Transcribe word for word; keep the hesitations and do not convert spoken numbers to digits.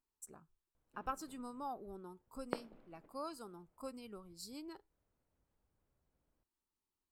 cela. À partir du moment où on en connaît la cause, on en connaît l'origine,